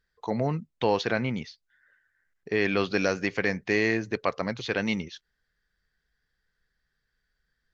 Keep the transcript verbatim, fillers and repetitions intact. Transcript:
común, todos eran ninis. Eh, los de las diferentes departamentos eran ninis.